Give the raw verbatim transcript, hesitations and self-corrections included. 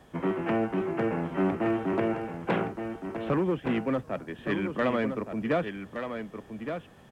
Saludos y buenas tardes. El programa en profundidad. El programa en profundidad.